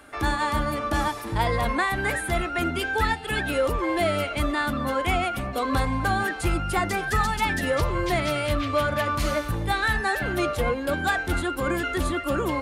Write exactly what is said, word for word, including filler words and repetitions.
Alba, al amanecer veinticuatro yo me enamoré, tomando chicha de jora yo me emborraché. Kanan mi cholo gato chukuru tu chukuru.